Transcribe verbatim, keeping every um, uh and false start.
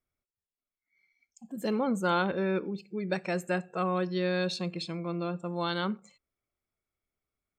Hát azért Monza ö, úgy, úgy bekezdett, ahogy ö, senki sem gondolta volna.